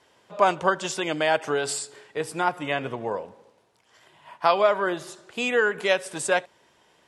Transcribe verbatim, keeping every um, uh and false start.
on purchasing a mattress, it's not the end of the world. However, as Peter gets to Second